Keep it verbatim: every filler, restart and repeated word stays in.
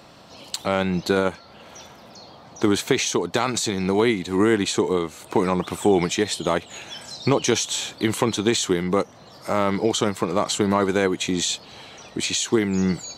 and uh, there was fish sort of dancing in the weed, really sort of putting on a performance yesterday, not just in front of this swim, but um, also in front of that swim over there, which is which is swim